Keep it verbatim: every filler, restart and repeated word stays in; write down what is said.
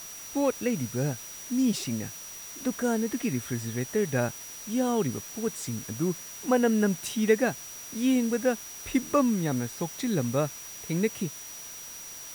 ꯄꯣꯠ ꯂꯩꯔꯤꯕ ꯃꯤꯁꯤꯡꯅ ꯗꯨꯀꯥꯟ ꯑꯗꯨꯒꯤ ꯔꯦꯐ꯭ꯔꯤꯖꯔꯦꯇꯔꯗ ꯌꯥꯎꯔꯤꯕ ꯄꯣꯠꯁꯤꯡ ꯑꯗꯨ ꯃꯅꯝ ꯅꯝꯊꯤꯔꯒ ꯌꯦꯡꯕꯗ ꯐꯤꯚꯝ ꯌꯥꯝꯅ ꯁꯣꯛꯆꯤꯜꯂꯝꯕ ꯊꯦꯡꯅꯈꯤ꯫